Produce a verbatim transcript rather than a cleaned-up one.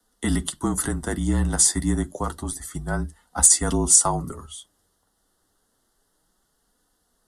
El equipo enfrentaría en la serie de cuartos de final a Seattle Sounders.